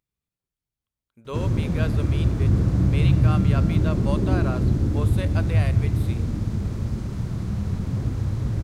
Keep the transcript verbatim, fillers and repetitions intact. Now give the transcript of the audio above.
ਦੋ ਬਿੱਘਾ ਜ਼ਮੀਨ ਵਿੱਚ ਮੇਰੀ ਕਾਮਯਾਬੀ ਦਾ ਬਹੁਤਾ ਰਸ ਉਸੇ ਅਧਿਐਨ ਵਿੱਚ ਸੀ.